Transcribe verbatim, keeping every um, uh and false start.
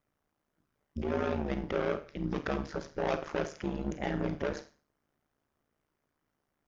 During winter, it becomes a spot for skiing and winter sports.